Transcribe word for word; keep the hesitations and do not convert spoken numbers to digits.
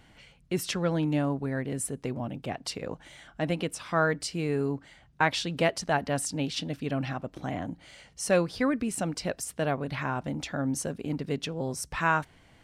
is to really know where it is that they want to get to. I think it's hard to actually get to that destination if you don't have a plan. So here would be some tips that I would have in terms of individuals' path.